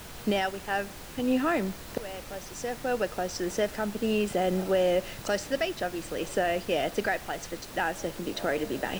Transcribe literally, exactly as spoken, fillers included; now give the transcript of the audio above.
Now we have a new home. We're close to Surf World, we're close to the surf companies, and we're close to the beach obviously, so yeah, it's a great place for uh, Surfing Victoria to be based.